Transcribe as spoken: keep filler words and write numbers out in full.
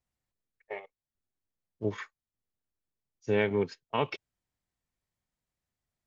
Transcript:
Okay. Uff, sehr gut. Okay.